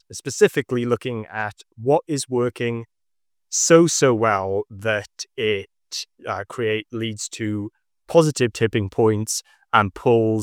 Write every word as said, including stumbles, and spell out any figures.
specifically looking at what is working so, so well that it uh, create leads to positive tipping points and pulls